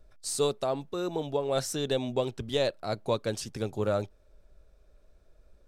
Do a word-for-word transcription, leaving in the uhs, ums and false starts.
So tanpa membuang masa dan membuang tebiat, aku akan ceritakan korang